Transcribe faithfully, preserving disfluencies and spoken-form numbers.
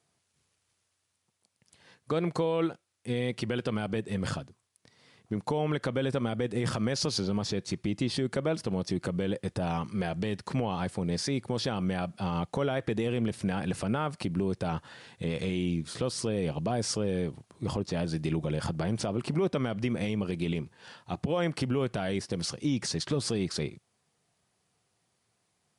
קודם כל, קיבל את המעבד אם אחד. במקום לקבל את המעבד איי חמש עשרה, שזה מה שציפיתי שהוא יקבל, זאת אומרת שהוא יקבל את המעבד כמו האייפון אס אי, כמו שכל האייפד איירים לפניו קיבלו את ה-איי שלוש עשרה, איי ארבע עשרה, יכול להיות שהיה איזה דילוג על אחד באמצע, אבל קיבלו את המעבדים A'ים הרגילים. הפרואים קיבלו את ה-איי שתים עשרה אקס, איי שלוש עשרה אקס,